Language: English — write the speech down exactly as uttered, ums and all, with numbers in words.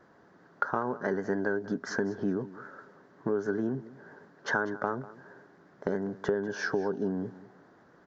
Carl Alexander Gibson Hill, Rosaline Chan Pang, and Zeng Shouyin.